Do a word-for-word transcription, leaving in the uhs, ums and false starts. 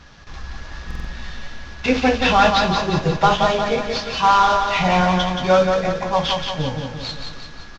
Different types include the butt apex, hard, pound, yoke and cross squats.